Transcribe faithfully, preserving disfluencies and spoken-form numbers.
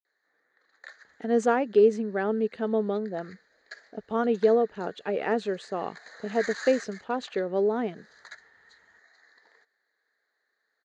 And as I, gazing round me, come among them, upon a yellow pouch I azure saw, that had the face and posture of a lion.